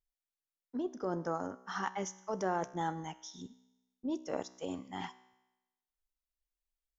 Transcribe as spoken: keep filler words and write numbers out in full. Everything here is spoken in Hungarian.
Mit gondol, ha ezt odaadnám neki, mi történne?